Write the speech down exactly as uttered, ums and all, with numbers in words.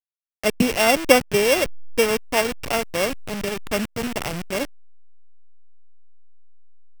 At the end of it, they will polish our work and they will confirm the answer.